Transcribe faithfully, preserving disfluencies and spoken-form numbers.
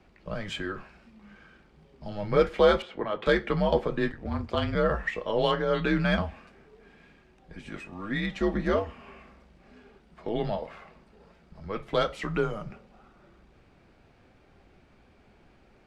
things here. On my mud flaps, when I taped them off, I did one thing there. So all I gotta do now is just reach over here, pull them off. My mud flaps are done.